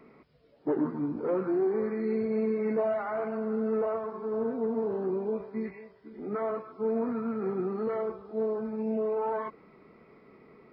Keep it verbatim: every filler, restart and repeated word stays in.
قل أدري لعله فتنة لكم